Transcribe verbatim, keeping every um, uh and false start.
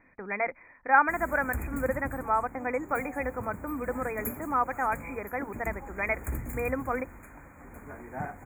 உள்ளனர். ராமநாதபுரம் மற்றும் விருதுநகர் மாவட்டங்களில் பள்ளிகளுக்கு மட்டும் விடுமுறை அளித்து மாவட்ட ஆட்சியர்கள் உத்தரவிட்டுள்ளனர். மேலும் பள்ளி